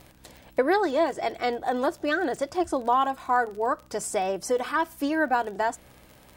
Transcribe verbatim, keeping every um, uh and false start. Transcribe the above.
It really is. And, and, and let's be honest, it takes a lot of hard work to save. So to have fear about investing